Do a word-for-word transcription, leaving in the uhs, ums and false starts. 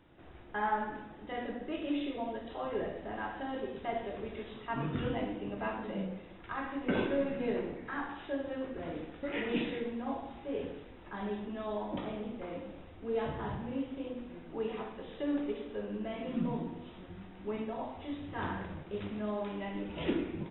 Um, there's a big issue on the toilets, and I've heard it said that we just haven't done anything about it. I can assure you, absolutely, we do not sit and ignore anything. We have had meetings, we have pursued this for many months. We're not just that ignoring anything.